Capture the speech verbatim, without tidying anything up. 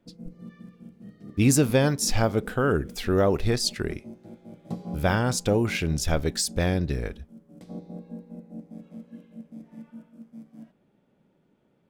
These events have occurred throughout history. Vast oceans have expanded.